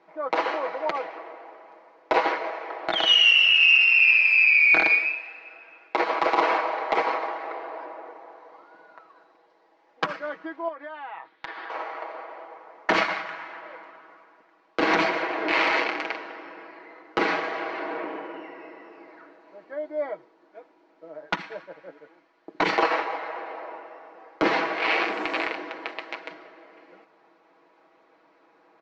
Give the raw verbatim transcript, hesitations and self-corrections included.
Go, come on, come on. Okay, keep going, yeah. Okay, Dan. Yep. All right.